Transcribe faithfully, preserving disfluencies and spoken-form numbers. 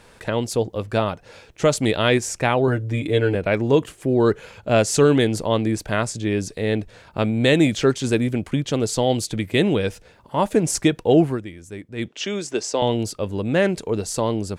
counsel of God. Trust me, I scoured the internet. I looked for uh, sermons on these passages, and uh, many churches that even preach on the Psalms to begin with often skip over these. They they choose the songs of lament or the songs of